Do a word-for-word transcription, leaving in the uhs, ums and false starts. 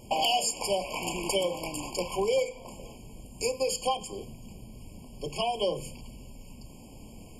asked to, to, to create in this country the kind of